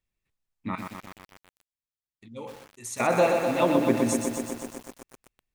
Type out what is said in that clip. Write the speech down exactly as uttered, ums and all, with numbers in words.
مع اللي هو السعادة لو بتس...